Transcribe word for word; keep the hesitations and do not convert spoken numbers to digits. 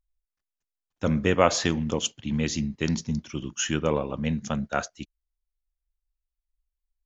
També va ser un dels primers intents d'introducció de l'element fantàstic.